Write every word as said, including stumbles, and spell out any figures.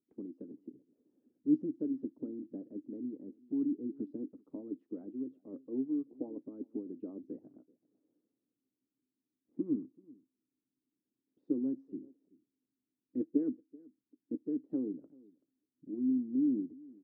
twenty seventeen. Recent studies have claimed that as many as forty-eight percent of college graduates are overqualified for the jobs they have. Hmm. So let's see. If they're if they're telling us we need